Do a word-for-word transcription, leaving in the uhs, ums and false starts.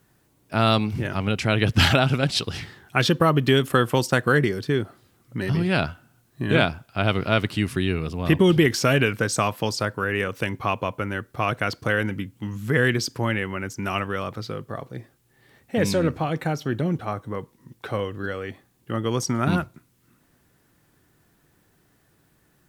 Um, yeah. I'm going to try to get that out eventually. I should probably do it for Full Stack Radio too. Maybe. Oh yeah. You know? Yeah. I have a, I have a cue for you as well. People would be excited if they saw a Full Stack Radio thing pop up in their podcast player, and they'd be very disappointed when it's not a real episode probably. Hey, I started mm. a podcast where we don't talk about code really. Do you want to go listen to that? Mm.